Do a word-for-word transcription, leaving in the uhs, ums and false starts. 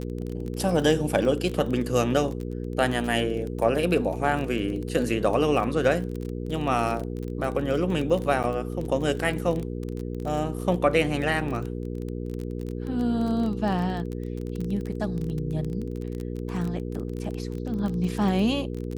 Chắc là đây không phải lỗi kỹ thuật bình thường đâu. Tòa nhà này có lẽ bị bỏ hoang vì chuyện gì đó lâu lắm rồi đấy. Nhưng mà bà có nhớ lúc mình bước vào là không có người canh không? À, không có đèn hành lang mà. À, và hình như cái tầng mình nhấn thang lại tự chạy xuống tầng hầm thì phải.